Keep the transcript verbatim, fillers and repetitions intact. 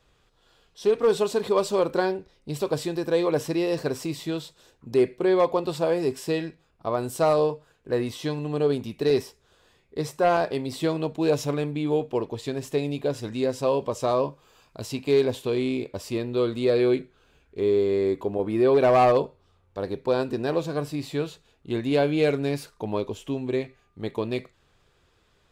Soy el profesor Sergio Basso Bertrán y en esta ocasión te traigo la serie de ejercicios de prueba cuánto sabes de Excel avanzado, la edición número veintitrés. Esta emisión no pude hacerla en vivo por cuestiones técnicas el día sábado pasado, así que la estoy haciendo el día de hoy eh, como video grabado para que puedan tener los ejercicios, y el día viernes, como de costumbre, me conecto.